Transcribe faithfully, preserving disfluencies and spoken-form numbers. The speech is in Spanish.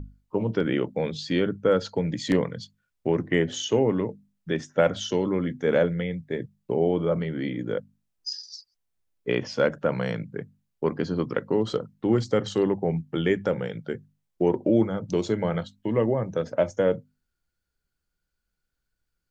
¿cómo te digo? Con ciertas condiciones, porque solo, de estar solo literalmente toda mi vida, exactamente, porque esa es otra cosa, tú estar solo completamente por una, dos semanas, tú lo aguantas hasta